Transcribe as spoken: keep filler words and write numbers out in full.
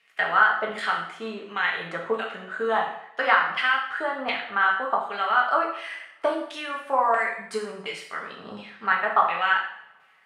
แต่ว่าเป็นคำที่มาเองจะพูดกับเพื่อนๆตัวอย่างถ้าเพื่อนเนี่ยมาพูดขอบคุณเราว่าเอ้ย thank you for doing this for me มาก็ตอบไปว่า